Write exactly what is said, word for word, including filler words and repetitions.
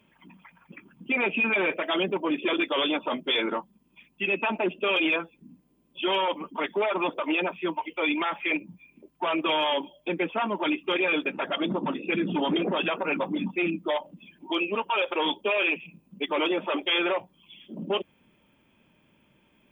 ¿Qué decir del destacamento policial de Colonia San Pedro? Tiene tantas historias. Yo recuerdo también, así un poquito de imagen, cuando empezamos con la historia del destacamento policial en su momento, allá por el dos mil cinco, con un grupo de productores de Colonia San Pedro, por